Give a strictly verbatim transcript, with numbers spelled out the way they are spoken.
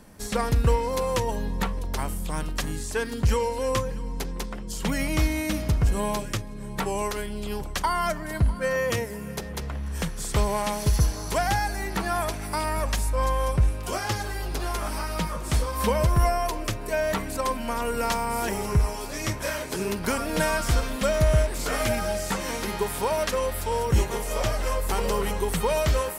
I know I find peace and joy, sweet joy, for in you I remain. So I'll dwell in your house, oh, dwell in your house, oh, for all the days of my life. And goodness and mercy, we go follow, follow, I know we go follow.